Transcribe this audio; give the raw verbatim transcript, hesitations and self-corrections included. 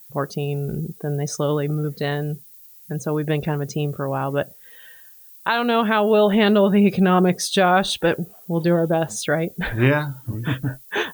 fourteen, and then they slowly moved in. And so we've been kind of a team for a while, but I don't know how we'll handle the economics, Josh, but we'll do our best, right? Yeah.